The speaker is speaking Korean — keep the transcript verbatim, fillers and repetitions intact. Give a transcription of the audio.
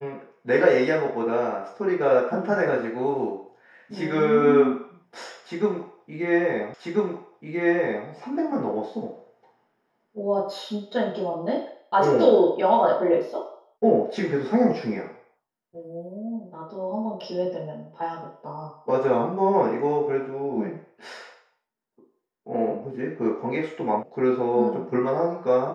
음 내가 얘기한 것보다 스토리가 탄탄해 가지고 음. 지금 지금 이게 지금 이게 한 삼백만 넘었어. 와, 진짜 인기 많네? 어. 아직도 영화관에 걸려 있어? 어 지금 계속 상영 중이야. 오, 나도 한번 기회 되면 봐야겠다. 맞아. 한번 이거 그래도 응, 어 뭐지 그 관객 수도 많고 그래서 좀 응. 볼 만하니까